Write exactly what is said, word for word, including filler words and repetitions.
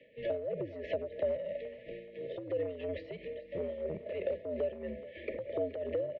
сол себепті қолдарымен жұмыс істейді и қолдарымен қолдарды